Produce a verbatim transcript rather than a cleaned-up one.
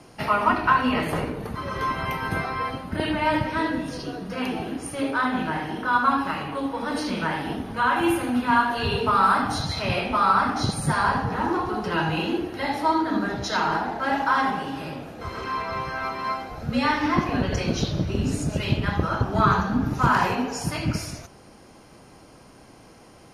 Format आगे ऐसे कृपया ध्यान दीजिए, दिल्ली से आने वाली कामा फ्लाइट को पहुंचने वाली गाड़ी संख्या एक पाँच छह पाँच सात ब्रह्मपुत्रा में प्लेटफॉर्म नंबर चार पर आ रही है। May I have your attention please? Train number one five six